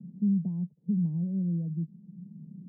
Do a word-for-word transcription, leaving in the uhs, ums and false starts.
back to my early education.